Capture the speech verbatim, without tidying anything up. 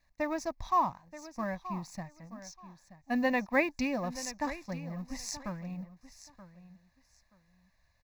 There was a pause was for a, a few seconds, a few and then a great deal of scuffling and whispering.